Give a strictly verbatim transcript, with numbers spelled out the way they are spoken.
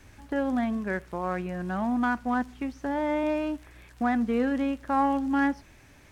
to linger, for you know not what you say. When duty calls my